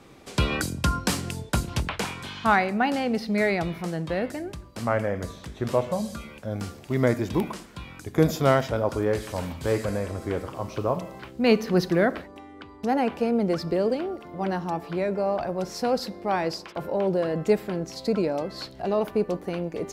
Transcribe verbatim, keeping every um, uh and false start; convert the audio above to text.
Hi, my name is Mirjam van den Beuken. My name is Jim Pasman and we made this book, De Kunstenaars en Ateliers van B K negenenveertig Amsterdam. Made with Blurb. When I came in this building one and a half year ago, I was so surprised of all the different studios. A lot of people think it's